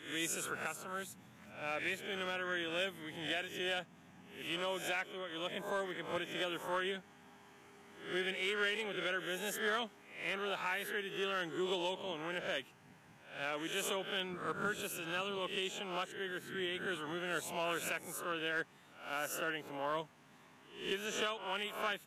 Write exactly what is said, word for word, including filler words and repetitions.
basis for customers. Uh, basically, no matter where you live, we can get it to you. If you know exactly what you're looking for, we can put it together for you. We have an A rating with the Better Business Bureau, and we're the highest rated dealer on Google Local in Winnipeg. Uh, we just opened or purchased another location, much bigger, three acres. We're moving our smaller second store there uh, starting tomorrow. Give us a shout, one eight five